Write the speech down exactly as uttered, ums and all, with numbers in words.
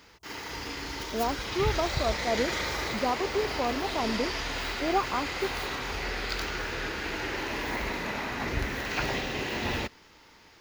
রাষ্ট্র বা সরকারের যাবতীয় কর্মকাণ্ডে এরা আসতে